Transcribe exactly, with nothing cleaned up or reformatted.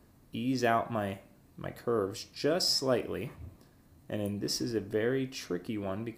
ease out my, my curves just slightly. And then this is a very tricky one